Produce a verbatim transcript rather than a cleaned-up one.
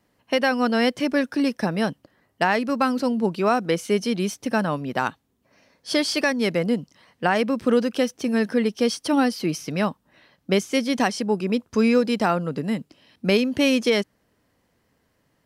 해당 언어의 탭을 클릭하면 라이브 방송 보기와 메시지 리스트가 나옵니다. 실시간 예배는 라이브 브로드캐스팅을 클릭해 시청할 수 있으며 메시지 다시 보기 및 브이오디 다운로드는 메인 페이지에